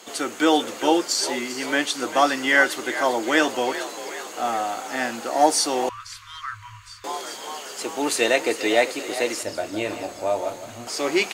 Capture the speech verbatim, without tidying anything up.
To build boats, he, he mentioned the baleiniere, it's what they call a whale boat, uh, and also smaller boats. So he